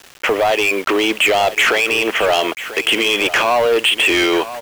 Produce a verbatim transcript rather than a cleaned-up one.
providing Grebe job training from the community college to